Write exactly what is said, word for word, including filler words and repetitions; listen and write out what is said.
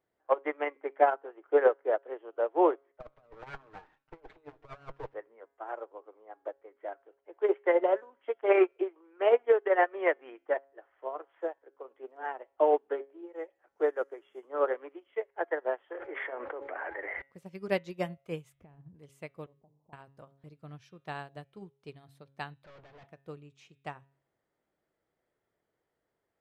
Ho dimenticato di quello che ho appreso da voi. Del mio parroco che mi ha battezzato. E questa è la luce che è il meglio della mia vita, la forza per continuare a obbedire a quello che il Signore mi dice attraverso il Santo Padre. Questa figura gigantesca del secolo passato è riconosciuta da tutti, non soltanto dalla cattolicità.